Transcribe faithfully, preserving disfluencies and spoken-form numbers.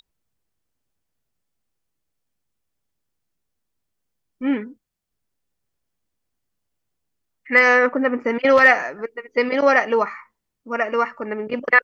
امم احنا كنا بنسميه ورق، كنا بنسميه ورق لوح. ورق لوح كنا بنجيبه.